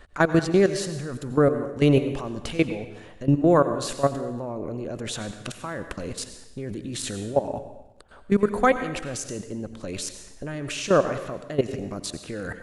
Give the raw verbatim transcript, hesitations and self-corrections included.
I was near the center of the room, leaning upon the table, and Moore was farther along on the other side of the fireplace, near the eastern wall. We were quite interested in the place, and I am sure I felt anything but secure.